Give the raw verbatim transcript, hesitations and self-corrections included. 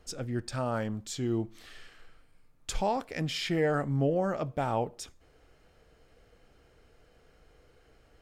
of your time to talk and share more about